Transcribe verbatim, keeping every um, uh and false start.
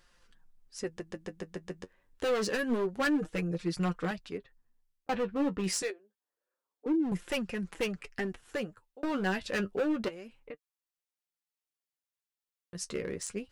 said the d-d-d-d-d. There is only one thing that is not right yet, but it will be soon. When you think and think and think all night and all day, it mysteriously.